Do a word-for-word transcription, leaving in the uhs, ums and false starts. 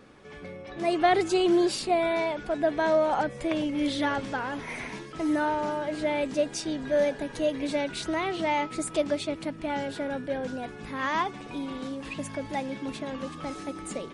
Najbardziej mi się podobało o tych żabach. No, że dzieci były takie grzeczne, że wszystkiego się czepiały, że robią nie tak i wszystko dla nich musiało być perfekcyjne.